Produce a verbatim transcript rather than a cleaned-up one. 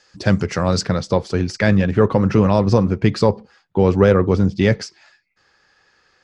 temperature and all this kind of stuff. So he'll scan you. And if you're coming through and all of a sudden if it picks up, goes red or goes into the X,